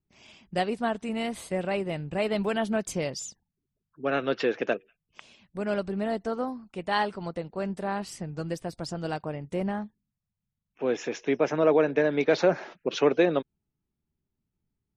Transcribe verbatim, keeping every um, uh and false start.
David Martínez de Raiden. Raiden, buenas noches. Buenas noches, ¿qué tal? Bueno, lo primero de todo, ¿qué tal? ¿Cómo te encuentras? ¿En dónde estás pasando la cuarentena? Pues estoy pasando la cuarentena en mi casa, por suerte. No